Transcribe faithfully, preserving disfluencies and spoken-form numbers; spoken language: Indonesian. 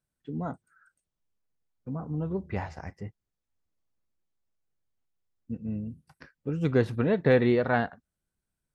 Cuma cuma menurutku biasa aja. Mm-mm. Terus juga sebenarnya dari